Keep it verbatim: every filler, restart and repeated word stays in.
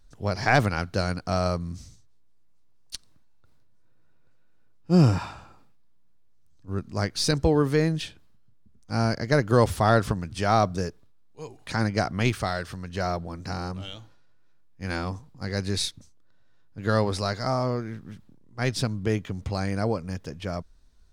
what haven't I done? Um, like simple revenge. Uh, I got a girl fired from a job that kind of got me fired from a job one time. Oh, yeah. You know, like I just, the girl was like, oh, made some big complaint. I wasn't at that job.